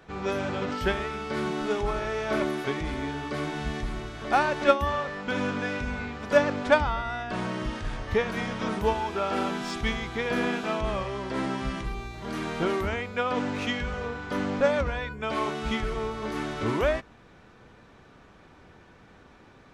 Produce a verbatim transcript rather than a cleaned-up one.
that'll change the way I feel. I don't believe that time can heal this wound I'm speaking of. There ain't no cure, there ain't no cure, there ain't